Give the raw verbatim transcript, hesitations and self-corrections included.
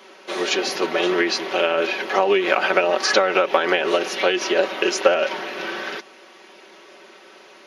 was just the main reason. Uh, probably I haven't started up my man Let's Plays yet, is that